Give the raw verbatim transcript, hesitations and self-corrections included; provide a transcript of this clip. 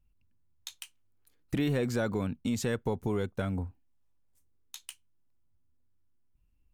Three hexagon inside purple rectangle.